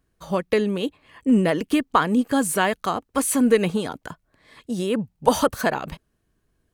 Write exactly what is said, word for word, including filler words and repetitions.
Hotel میں نل کے پانی کا ذائقہ پسند نہیں آتا، یہ بہت خراب ہے۔